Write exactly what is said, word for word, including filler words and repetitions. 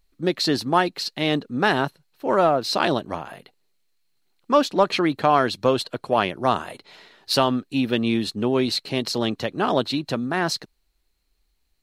mixes mics and math for a silent ride. Most luxury cars boast a quiet ride. Some even use noise-canceling technology to mask